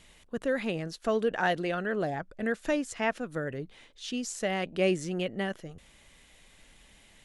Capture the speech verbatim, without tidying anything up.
With her hands folded idly on her lap and her face half averted, she sat gazing at nothing.